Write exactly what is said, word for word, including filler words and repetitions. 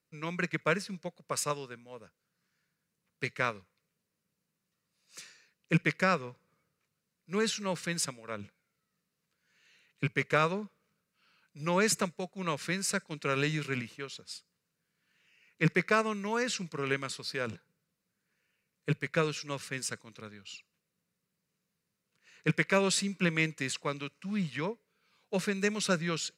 un nombre que parece un poco pasado de moda: pecado. El pecado no es una ofensa moral. El pecado no es tampoco una ofensa contra leyes religiosas. El pecado no es un problema social. El pecado es una ofensa contra Dios. El pecado simplemente es cuando tú y yo ofendemos a Dios